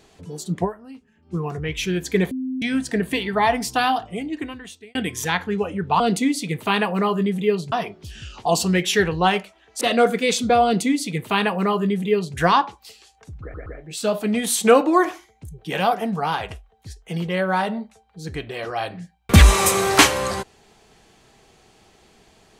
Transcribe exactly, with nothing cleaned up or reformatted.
Most importantly, we want to make sure that it's going to fit you, it's going to fit your riding style, and you can understand exactly what you're buying too, so you can find out when all the new videos are buying. Also, make sure to like, set that notification bell on too, so you can find out when all the new videos drop. Grab, grab yourself a new snowboard, get out and ride. Any day of riding is a good day of riding.